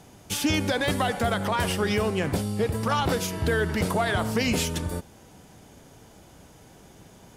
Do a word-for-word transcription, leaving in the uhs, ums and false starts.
Received an invite to the Clash reunion. It promised there'd be quite a feast.